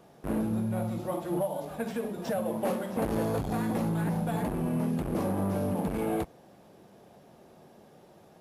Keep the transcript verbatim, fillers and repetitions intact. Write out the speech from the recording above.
The nurses run through halls until the telephone rings. Back, back, back.